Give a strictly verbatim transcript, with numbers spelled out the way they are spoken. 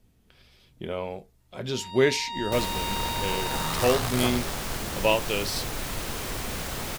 You know, I just wish your husband had told me about this